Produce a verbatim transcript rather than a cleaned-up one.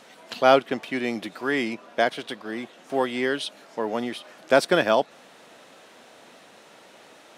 cloud computing degree, bachelor's degree, four years or one year. That's going to help.